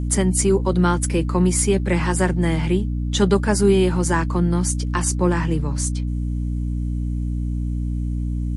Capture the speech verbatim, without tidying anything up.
licenciu od Maltskej komisie pre hazardné hry, čo dokazuje jeho zákonnosť a spoľahlivosť.